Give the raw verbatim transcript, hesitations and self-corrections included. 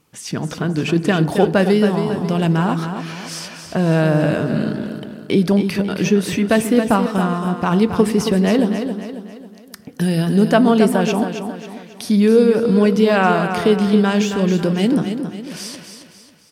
Je suis en train de jeter un gros pavé dans, dans la mare. Euh, et donc, je suis passée par, par les professionnels, euh, notamment les agents, qui, eux, m'ont aidé à créer de l'image sur le domaine.